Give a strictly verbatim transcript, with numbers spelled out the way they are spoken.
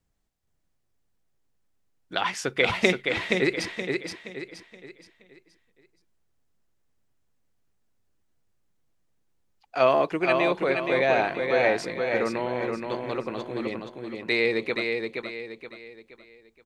No, eso qué, eso qué. Es- es- es- es- es- es- Oh, creo que un amigo Oh, creo que un jue- amigo juega, juega, juega juega ese, juega pero ese, no, pero no, no, no lo no, conozco muy no lo bien. conozco muy bien. ¿De, de qué va? De, de qué va? De, de qué va? De, de qué va?